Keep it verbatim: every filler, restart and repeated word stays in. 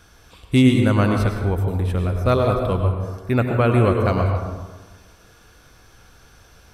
Hii inamaanisha kuwa fundisho la sala la toba linakubaliwa kama